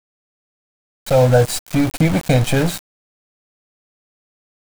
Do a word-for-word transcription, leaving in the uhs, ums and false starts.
So that's two cubic inches.